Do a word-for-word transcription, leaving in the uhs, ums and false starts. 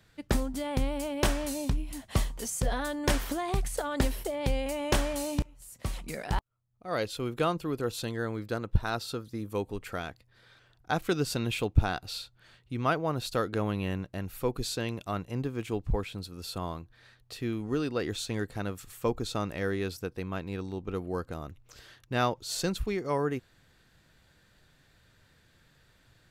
Day, the sun reflects on your face. Your Alright, so we've gone through with our singer and we've done a pass of the vocal track. After this initial pass, you might want to start going in and focusing on individual portions of the song to really let your singer kind of focus on areas that they might need a little bit of work on. Now, since we already